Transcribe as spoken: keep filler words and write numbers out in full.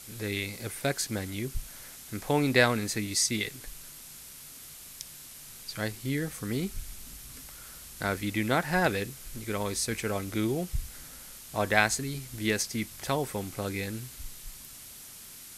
the effects menu and pulling down until you see it. It's right here for me. Now if you do not have it, you could always search it on Google. Audacity V S T telephone plugin.